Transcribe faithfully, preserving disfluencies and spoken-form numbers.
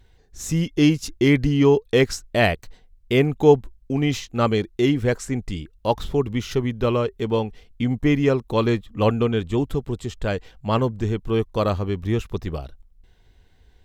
সিএইচএডিও x এক nCoV উনিশ নামের এই ভ্যাকসিনটি অক্সফোর্ড বিশ্ববিদ্যালয় এবং ইম্পেরিয়াল কলেজ লন্ডনের যৌথ প্রচেষ্টায় মানবদেহে প্রয়োগ করা হবে বৃহস্পতিবার